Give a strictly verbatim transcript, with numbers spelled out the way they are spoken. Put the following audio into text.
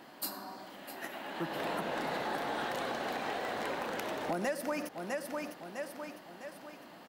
When this week, when this week, when this week, when this week.